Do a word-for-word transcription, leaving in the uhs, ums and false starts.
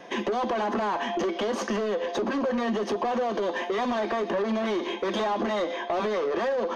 તો પણ આપણા જે કેસ જે સુપ્રીમ કોર્ટનો જે ચુકાદો હતો એમાં કઈ થયું નહીં, એટલે આપણે હવે રહ્યું